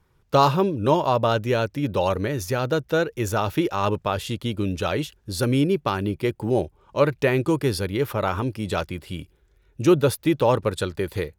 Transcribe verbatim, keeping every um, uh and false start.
ताहम नौआबादियाती दौर में ज़्यादातर इज़ाफ़ी आबपाशी की गुंजाइश ज़मीनी पानी के कुओं और टैंकों के ज़रिए फ़राहम की जाती थी, जो दस्ती तौर पर चलते थे।